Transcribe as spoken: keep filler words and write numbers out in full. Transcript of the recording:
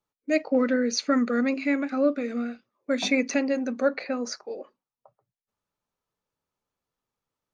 McWhorter is from Birmingham, Alabama, where she attended the Brook Hill School.